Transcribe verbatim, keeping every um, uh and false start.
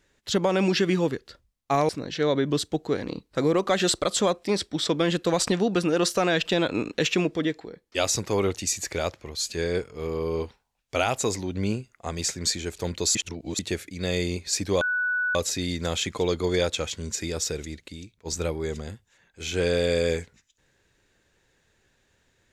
třeba nemůže vyhovět. Ale že jo, aby byl spokojený, tak ho dokáže spracovat tým způsobem, že to vlastně vůbec nedostane a ještě, ještě mu poděkuje. Já jsem to hovoril tisíckrát prostě. Uh, práca s ľuďmi a myslím si, že v tomto určite v inej situácii naši kolegovia čašníci a servírky, pozdravujeme, že